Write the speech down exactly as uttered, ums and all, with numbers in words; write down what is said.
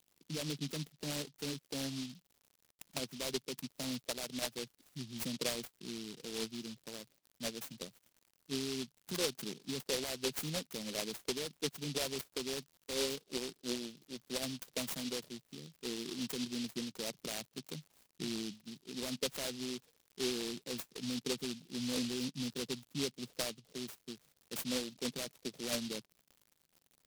e ao mesmo tempo estão, estão, estão a ajudar o Paquistão a instalar novas uhum. centrais ou a vir a instalar novas centrais. E, por outro, este é o lado da China, que é um lado assustador. O segundo lado assustador é o, o, o plano de expansão da Rússia em termos de energia nuclear para a África. E, do ano passado, uma empresa, uma, uma empresa de Tia pelo Estado russo assinou um contrato com a Ruanda